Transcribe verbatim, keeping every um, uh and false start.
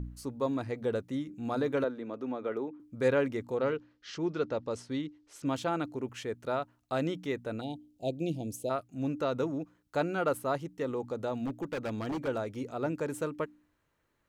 ಸುಬ್ಬಮ್ಮ ಹೆಗ್ಗಡತಿ, ಮಲೆಗಳಲ್ಲಿ ಮದುಮಗಳು, ಬೆರಳ್ಗೆ ಕೊರಳ್, ಶೂದ್ರ ತಪಸ್ವಿ, ಸ್ಮಶಾನ ಕುರುಕ್ಷೇತ್ರ, ಅನಿಕೇತನ, ಅಗ್ನಿಹಂಸ ಮುಂತಾದವು ಕನ್ನಡ ಸಾಹಿತ್ಯ ಲೋಕದ ಮುಕುಟದ ಮಣಿಗಳಾಗಿ ಅಲಂಕರಿಸಲ್ಪಟ್